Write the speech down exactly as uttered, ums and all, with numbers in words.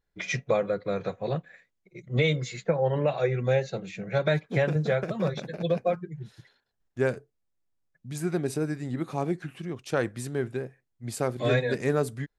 Küçük bardaklarda falan. E, Neymiş işte onunla ayırmaya çalışıyorum. Ha belki kendince haklı ama işte o da farklı bir kültür. Ya bizde de mesela dediğin gibi kahve kültürü yok. Çay bizim evde misafir geldiğinde Aynen. en az